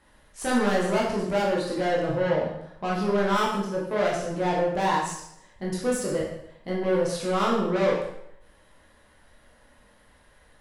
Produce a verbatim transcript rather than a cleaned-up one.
Samwise left his brothers to guard the hole, while he went off into the forest and gathered bast, and twisted it, and made a strong rope.